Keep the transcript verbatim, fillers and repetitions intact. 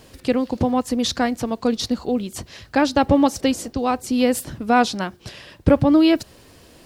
w kierunku pomocy mieszkańcom okolicznych ulic. Każda pomoc w tej sytuacji jest ważna. Proponuję